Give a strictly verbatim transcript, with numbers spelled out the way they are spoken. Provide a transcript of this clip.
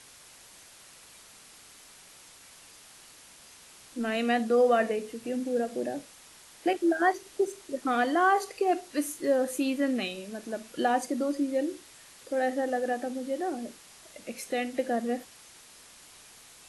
नहीं, मैं दो बार देख चुकी हूँ पूरा पूरा। लाइक लास्ट के, हाँ लास्ट के इस सीजन नहीं, मतलब लास्ट के दो सीजन थोड़ा ऐसा लग रहा था मुझे ना, एक्सटेंड कर रहे हैं।